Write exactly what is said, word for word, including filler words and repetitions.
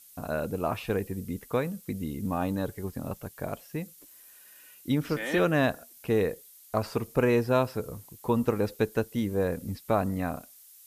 uh, dell'hash rate di Bitcoin, quindi miner che continuano ad attaccarsi. Inflazione sì. che a sorpresa, contro le aspettative, in Spagna